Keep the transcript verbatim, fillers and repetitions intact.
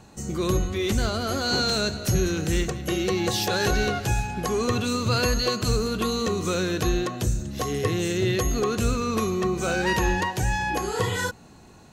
गोपीनाथ हे ईश्वर गुरुवर गुरुवर हे गुरुवर।